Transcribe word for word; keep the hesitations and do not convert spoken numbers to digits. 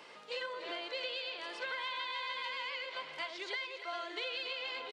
You may be as brave as you make believe.